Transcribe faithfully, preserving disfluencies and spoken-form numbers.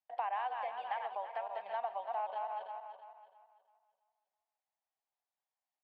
Parado, terminava, voltava, terminava, voltava.